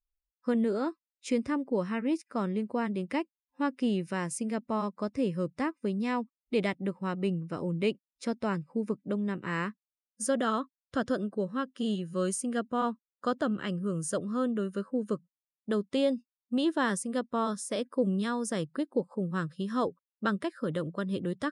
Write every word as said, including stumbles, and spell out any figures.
Hơn nữa, chuyến thăm của Harris còn liên quan đến cách Hoa Kỳ và Singapore có thể hợp tác với nhau để đạt được hòa bình và ổn định cho toàn khu vực Đông Nam Á. Do đó, thỏa thuận của Hoa Kỳ với Singapore có tầm ảnh hưởng rộng hơn đối với khu vực. Đầu tiên, Mỹ và Singapore sẽ cùng nhau giải quyết cuộc khủng hoảng khí hậu bằng cách khởi động quan hệ đối tác